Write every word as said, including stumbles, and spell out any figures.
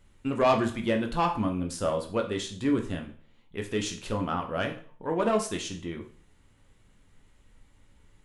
And the robbers began to talk among themselves what they should do with him, if they should kill him outright, or what else they should do.